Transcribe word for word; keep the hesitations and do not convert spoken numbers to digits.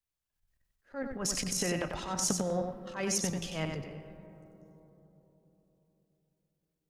Kurt was considered a possible Heisman candidate.